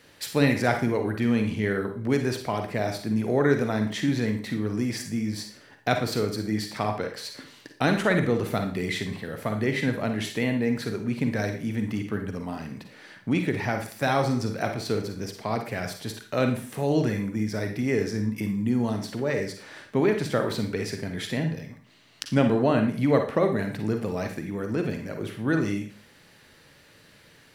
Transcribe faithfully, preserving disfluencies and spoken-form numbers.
explain exactly what we're doing here with this podcast in the order that I'm choosing to release these episodes of these topics. I'm trying to build a foundation here, a foundation of understanding so that we can dive even deeper into the mind. We could have thousands of episodes of this podcast just unfolding these ideas in, in nuanced ways, but we have to start with some basic understanding. Number one, you are programmed to live the life that you are living. That was really